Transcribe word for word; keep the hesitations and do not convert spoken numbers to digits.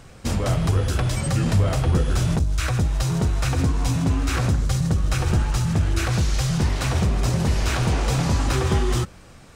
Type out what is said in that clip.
Lap record. New lap record.